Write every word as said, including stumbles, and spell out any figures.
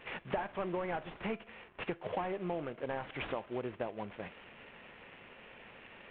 That's what I'm going out. Just take, take a quiet moment and ask yourself, what is that one thing?